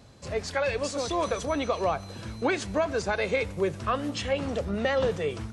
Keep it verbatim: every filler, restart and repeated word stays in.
Excalibur, it was the sword, that's one you got right. Which brothers had a hit with Unchained Melody?